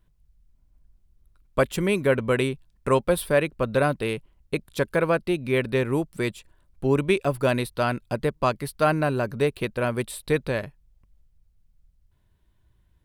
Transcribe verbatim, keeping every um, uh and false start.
ਪੱਛਮੀ ਗੜਬੜੀ ਟ੍ਰੋਪੋਸਫੈਰਿਕ ਪੱਧਰਾਂ ਤੇ ਇੱਕ ਚੱਕਰਵਾਤੀ ਗੇੜ ਦੇ ਰੂਪ ਵਿੱਚ ਪੂਰਬੀ ਅਫ਼ਗ਼ਾਨਿਸਤਾਨ ਅਤੇ ਪਾਕਿਸਤਾਨ ਨਾਲ ਲੱਗਦੇ ਖੇਤਰਾਂ ਵਿੱਚ ਸਥਿਤ ਹੈ।